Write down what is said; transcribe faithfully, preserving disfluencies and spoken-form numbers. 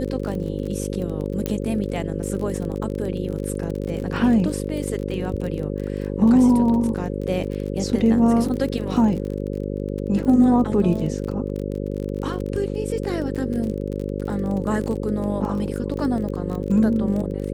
とかに意識を向けてみたいなのすごいそのアプリを使ってなんかヘッドスペースっていうアプリを昔ちょっと使ってやってたんですけど、 そ, その時も、はい、日本のアプリですか？アプリ自体は多分あの外国のアメリカとかなのかなだと思うんです